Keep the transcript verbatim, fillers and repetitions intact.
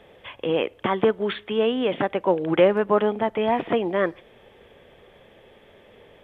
e, talde guztiei esateko gure borondatea zein dan.